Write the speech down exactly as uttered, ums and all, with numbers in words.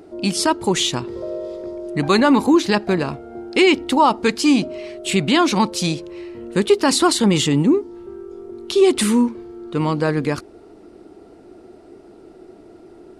Il s'approcha. Le bonhomme rouge l'appela. « Hé, toi, petit, tu es bien gentil. Veux-tu t'asseoir sur mes genoux ?»« Qui êtes-vous » demanda le garçon.